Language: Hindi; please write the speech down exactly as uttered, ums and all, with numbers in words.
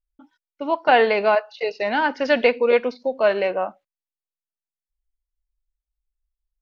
तो वो कर लेगा अच्छे से ना, अच्छे से डेकोरेट उसको कर लेगा।